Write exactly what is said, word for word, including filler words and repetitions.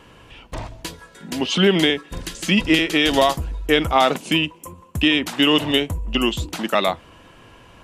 मुस्लिम ने सी ए ए व N R C के विरोध में जुलूस निकाला।